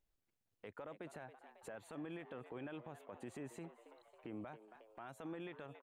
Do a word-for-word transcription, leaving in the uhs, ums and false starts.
एकर पिछा चार सौ मिलीलीटर क्विनालफस पच्चीस इसी किंबा पाँच सौ मिलीलीटर